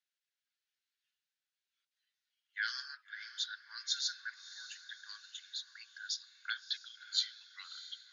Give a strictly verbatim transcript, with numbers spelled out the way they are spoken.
Yamaha claims advances in metal forging technologies make this a practical consumer product.